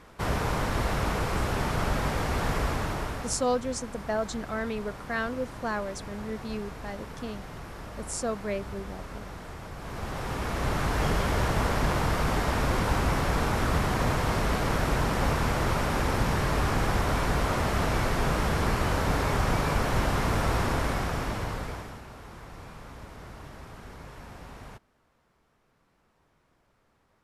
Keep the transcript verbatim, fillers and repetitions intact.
The soldiers of the Belgian army were crowned with flowers when reviewed by the king that so bravely led them.